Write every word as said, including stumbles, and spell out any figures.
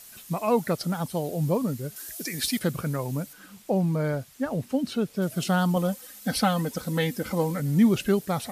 Maar ook dat een aantal omwonenden het initiatief hebben genomen om, uh, ja, om fondsen te verzamelen. En samen met de gemeente gewoon een nieuwe speelplaats